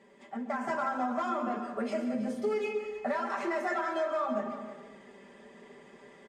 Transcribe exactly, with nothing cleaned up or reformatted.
نتاع سبعة نوفمبر والحزب الدستوري، راه احنا سبعة نوفمبر